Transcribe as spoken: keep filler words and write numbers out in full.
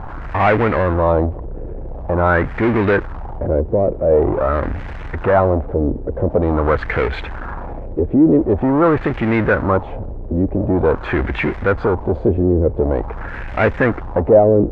I went online and I Googled it, and I bought a, um, a gallon from a company in the West Coast. If you if you really think you need that much, you can do that too, but you, that's a decision you have to make. I think a gallon